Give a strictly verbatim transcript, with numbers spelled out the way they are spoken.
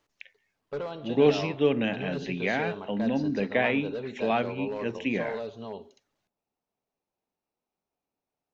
Orosi dóna a Adrià el nom de Gai Flavi Adrià.